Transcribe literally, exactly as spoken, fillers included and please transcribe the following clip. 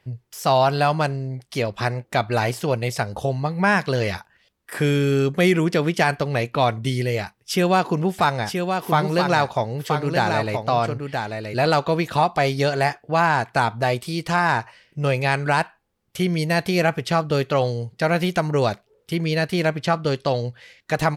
ซ้อนแล้วมันเกี่ยวพันกับหลายส่วนในสังคมมากๆเลยอ่ะคือไม่รู้จะวิจารณ์ตรงไหนก่อนดีเลยอ่ะเชื่อว่าคุณผู้ฟังอ่ะเชื่อว่าฟังเรื่องราวของชนดูดะหลายๆตอนแล้วเราก็วิเคราะห์ไปเยอะแล้วว่าตราบใดที่ถ้าหน่วยงานรัฐที่มีหน้าที่รับผิดชอบโดยตรงเจ้าหน้าที่ตำรวจที่มีหน้าที่รับผิดชอบโดยตรงกระท